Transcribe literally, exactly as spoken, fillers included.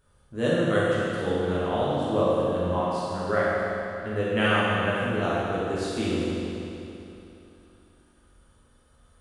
Then the merchant told him that all his wealth had been lost in a wreck, and that now he had nothing left but this field.